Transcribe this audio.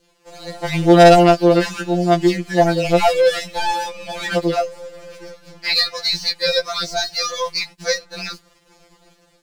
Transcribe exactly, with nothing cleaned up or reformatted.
Ninguna era una naturaleza con un ambiente agradable y muy natural. En el municipio de Malasaña, los encuentras